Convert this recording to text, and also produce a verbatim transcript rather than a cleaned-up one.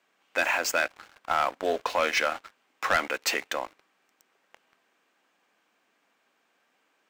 that has that uh, wall closure parameter ticked on.